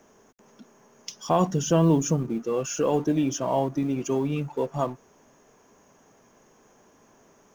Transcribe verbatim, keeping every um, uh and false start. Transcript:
哈特山路圣彼得是奥地利上奥地利州因河畔